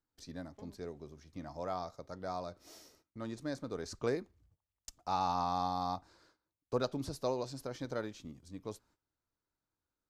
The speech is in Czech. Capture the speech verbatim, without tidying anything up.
přijde na konci roku, jsou všichni na horách a tak dále. No nicméně jsme to riskli a to datum se stalo vlastně strašně tradiční. Vzniklo